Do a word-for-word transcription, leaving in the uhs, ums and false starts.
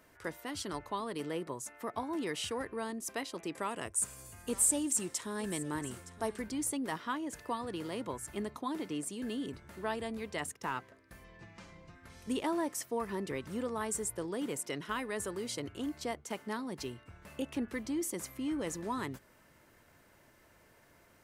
Professional quality labels for all your short-run specialty products. It saves you time and money by producing the highest quality labels in the quantities you need right on your desktop. The L X four hundred utilizes the latest in high-resolution inkjet technology. It can produce as few as one